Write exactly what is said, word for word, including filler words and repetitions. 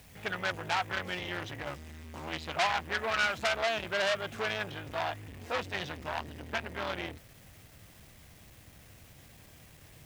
I can remember not very many years ago when we said, oh, if you're going outside land, you better have the twin engines. Those days are gone. The dependability